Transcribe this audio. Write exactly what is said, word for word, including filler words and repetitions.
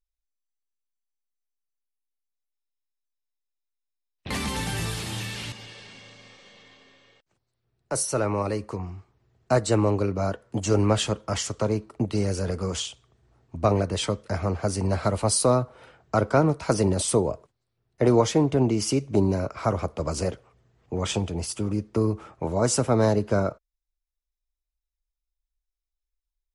আসসালামু আলাইকুম। আজ মঙ্গলবার জুন মাসৰ আঠ তাৰিখ দুই হাজাৰ একুশ। বাংলাদেশত এখন হাজিনা হাৰফাছোৱা আৰকানত হাজিনা চোৱা এটি ৱাশ্বিংটন ডি চিত বিন্না হাৰো সাত বাজের ৱাশ্বিংটন ষ্টুডিঅ'টো ভয়েস অফ আমেৰিকা